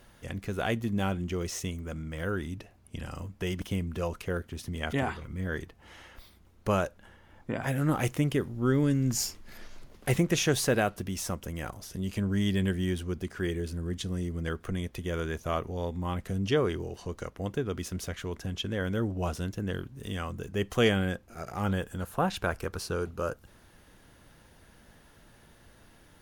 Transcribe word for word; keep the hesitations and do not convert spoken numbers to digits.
And because I did not enjoy seeing them married, you know, they became dull characters to me after yeah. they got married. But yeah. I don't know. I think it ruins. I think the show set out to be something else. And you can read interviews with the creators. And originally, when they were putting it together, they thought, well, Monica and Joey will hook up, won't they? There'll be some sexual tension there. And there wasn't. And they're, you know, they play on it on it in a flashback episode, but